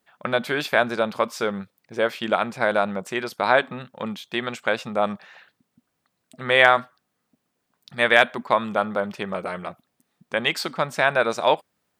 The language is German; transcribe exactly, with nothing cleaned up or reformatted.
Und natürlich werden sie dann trotzdem sehr viele Anteile an Mercedes behalten und dementsprechend dann mehr, mehr Wert bekommen dann beim Thema Daimler. Der nächste Konzern, der das auch